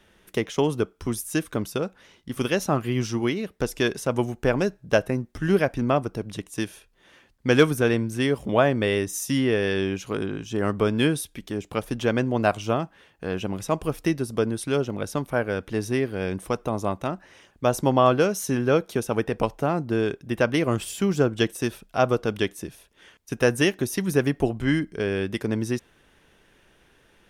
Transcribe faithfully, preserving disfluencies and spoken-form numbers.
quelque chose de positif comme ça, il faudrait s'en réjouir parce que ça va vous permettre d'atteindre plus rapidement votre objectif. Mais là, vous allez me dire, ouais, mais si euh, je, j'ai un bonus puis que je profite jamais de mon argent, euh, j'aimerais ça en profiter de ce bonus-là, j'aimerais ça me faire euh, plaisir euh, une fois de temps en temps. Ben à ce moment-là, c'est là que ça va être important de, d'établir un sous-objectif à votre objectif. C'est-à-dire que si vous avez pour but euh, d'économiser